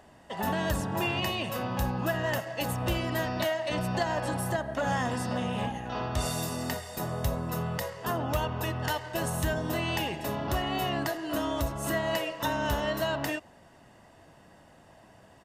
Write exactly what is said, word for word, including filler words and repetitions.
Ask me, well, it's been a year, it doesn't surprise me. I wrap it up personally with a note saying I love you.